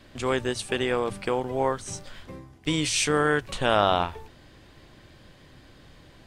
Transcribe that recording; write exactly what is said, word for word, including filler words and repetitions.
Enjoy this video of Guild Wars. Be sure to